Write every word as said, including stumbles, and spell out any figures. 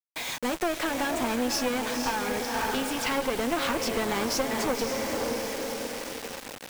来对抗刚才那些呃 Easy Tiger 的那好几个男生做就。